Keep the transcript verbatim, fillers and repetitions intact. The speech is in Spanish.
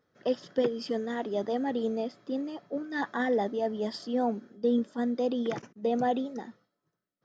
Expedicionaria de Marines tiene una ala de aviación de Infantería de Marina.